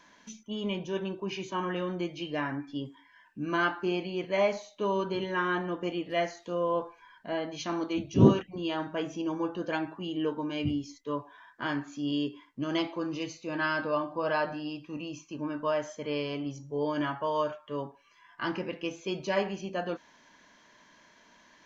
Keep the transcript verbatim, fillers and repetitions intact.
nei giorni in cui ci sono le onde giganti, ma per il resto dell'anno, per il resto eh, diciamo dei giorni è un paesino molto tranquillo come hai visto, anzi non è congestionato ancora di turisti come può essere Lisbona, Porto, anche perché se già hai visitato